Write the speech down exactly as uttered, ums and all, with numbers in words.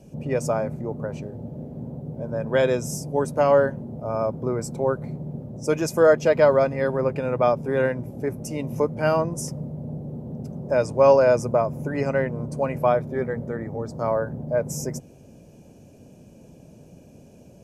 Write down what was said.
P S I of fuel pressure. And then red is horsepower, uh, blue is torque. So just for our checkout run here, we're looking at about three hundred fifteen foot-pounds, as well as about three hundred twenty-five, three hundred thirty horsepower at six.